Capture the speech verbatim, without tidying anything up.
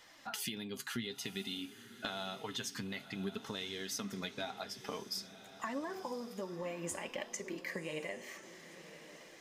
feeling of creativity uh, or just connecting with the players, something like that, I suppose. I love all of the ways I get to be creative.